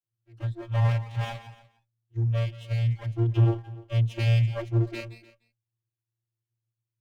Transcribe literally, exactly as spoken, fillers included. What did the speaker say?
Because the Lord can. You may change what you do and change what you think.